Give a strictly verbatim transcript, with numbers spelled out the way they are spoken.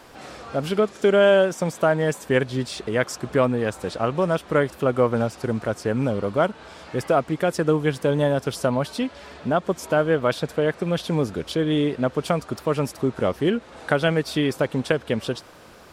Na przykład, które są w stanie stwierdzić, jak skupiony jesteś. Albo nasz projekt flagowy, nad którym pracujemy, NeuroGuard. Jest to aplikacja do uwierzytelniania tożsamości na podstawie właśnie twojej aktywności mózgu. Czyli na początku, tworząc twój profil, każemy ci z takim czepkiem przeczytać